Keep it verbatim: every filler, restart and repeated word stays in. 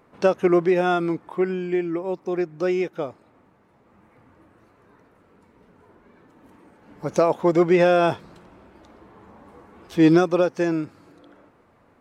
انتقل بها من كل الأطر الضيقة وتأخذ بها في نظرة